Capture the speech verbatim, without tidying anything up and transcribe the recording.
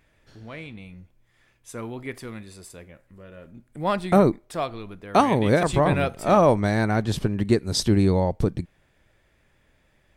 waning. So we'll get to him in just a second. But uh, why don't you oh. talk a little bit there, Randy? Oh, yeah, problem. Been up to? Oh, man, I've just been getting the studio all put together.